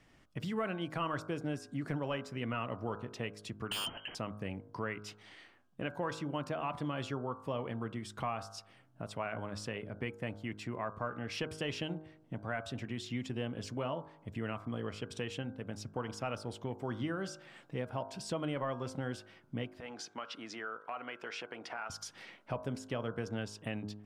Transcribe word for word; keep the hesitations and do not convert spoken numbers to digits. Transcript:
If you run an e-commerce business, you can relate to the amount of work it takes to produce something great. And of course, you want to optimize your workflow and reduce costs. That's why I want to say a big thank you to our partner, ShipStation, and perhaps introduce you to them as well. If you are not familiar with ShipStation, they've been supporting Side Hustle School for years. They have helped so many of our listeners make things much easier, automate their shipping tasks, help them scale their business, and